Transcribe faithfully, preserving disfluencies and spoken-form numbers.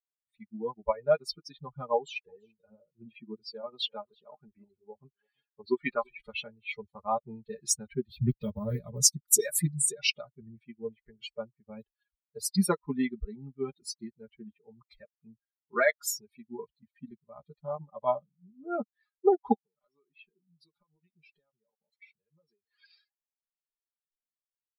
Figur. Wobei, na, das wird sich noch herausstellen. Äh, Minifigur des Jahres starte ich auch in wenigen Wochen. Und so viel darf ich wahrscheinlich schon verraten. Der ist natürlich mit dabei, aber es gibt sehr viele, sehr starke Minifiguren. Ich bin gespannt, wie weit es dieser Kollege bringen wird. Es geht natürlich um Captain Rex, eine Figur, auf die viele gewartet haben. Aber ja, mal gucken. Also ich, so Favoriten sterben ja auch oft schnell. Mal sehen.